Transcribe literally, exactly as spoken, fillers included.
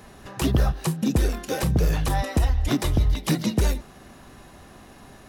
Get up, you get, get, get.